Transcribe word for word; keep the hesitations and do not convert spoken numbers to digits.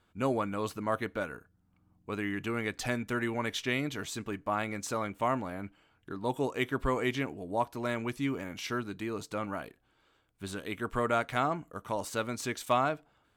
No one knows the market better. Whether you're doing a ten thirty-one exchange or simply buying and selling farmland, your local AcrePro agent will walk the land with you and ensure the deal is done right. Visit acre pro dot com or call seven six five,